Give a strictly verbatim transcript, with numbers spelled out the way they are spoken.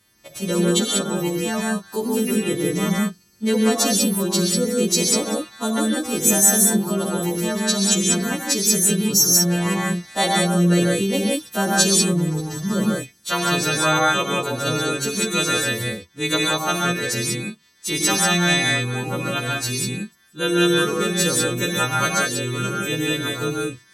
thì đầu trước và bầu theo cũng như đội tuyển Việt Nam. Nếu quá trình hồi trường thương tiến triển tốt, họ luôn có thể ra sân cùng câu lạc bộ theo trong chuyến thăm khách trên sân dinh của xứ Nghệ An tại ngày mười bảy Phi vào chiều ngày mùng một tháng mười. Trong thời gian qua, câu lạc bộ dần dần trước nguy cơ rời thể vì gặp khó khăn về tài chính. Chỉ trong hai ngày ngày mùng bốn và mười lăm tháng chín, lần lượt huấn luyện viên trưởng Nguyễn Văn Thắng và trợ lý huấn luyện viên Lê Mạnh Hưng